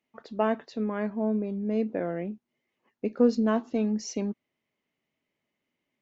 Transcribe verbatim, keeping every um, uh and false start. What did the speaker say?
walked back to my home in Maybury because nothing seemed